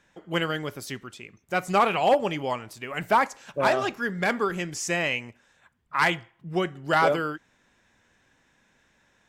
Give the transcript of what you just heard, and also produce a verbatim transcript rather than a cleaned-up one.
win a ring with a super team. That's not at all what he wanted to do. In fact, uh, I like remember him saying, I would rather...